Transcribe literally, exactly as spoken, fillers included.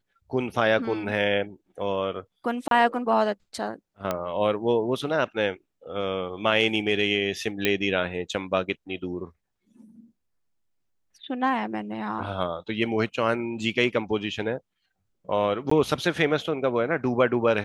कुन फाया कुन हम्म। है। और कुन फाया कुन बहुत अच्छा। हाँ, और वो वो सुना है आपने, अ, माए नी मेरे ये शिमले दी राहें चंबा कितनी दूर। सुना है मैंने, हाँ। हाँ, तो ये मोहित चौहान जी का ही कंपोजिशन है। और वो सबसे फेमस तो उनका वो है ना, डूबा डूबा